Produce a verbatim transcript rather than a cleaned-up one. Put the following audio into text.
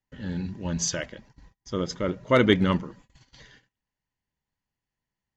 in one second. So that's quite a, quite a big number.